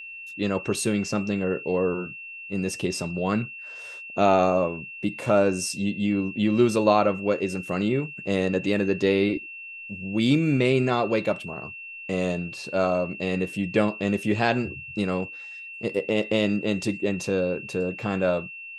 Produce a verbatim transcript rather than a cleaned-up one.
you know, pursuing something or, or in this case, someone, uh, because you, you, you lose a lot of what is in front of you. And at the end of the day, we may not wake up tomorrow. And, um, and if you don't, and if you hadn't, you know, and, and, and to, and to, to kind of